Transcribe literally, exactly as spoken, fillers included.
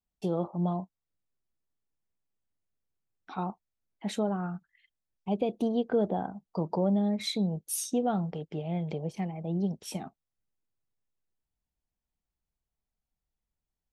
企鹅和猫。好，他说了啊，排在第一个的狗狗呢，是你期望给别人留下来的印象。